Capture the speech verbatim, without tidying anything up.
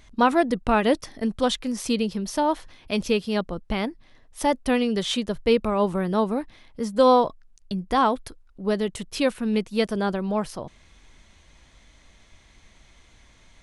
Mavra departed, and Plushkin, seating himself and taking up a pen, sat turning the sheet of paper over and over, as though in doubt whether to tear from it yet another morsel.